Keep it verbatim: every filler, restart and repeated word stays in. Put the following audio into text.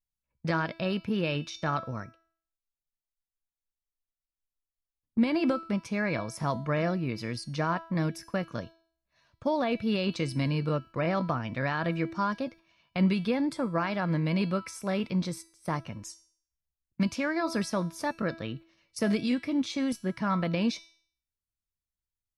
dot a p h dot org. Many book materials help Braille users jot notes quickly. Pull A P H's MiniBook Braille binder out of your pocket and begin to write on the MiniBook slate in just seconds. Materials are sold separately so that you can choose the combination